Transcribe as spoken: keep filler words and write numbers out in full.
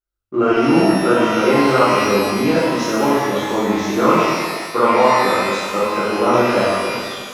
La llum, de diferents hores del dia i segons les condicions, provoca espectaculars efectes.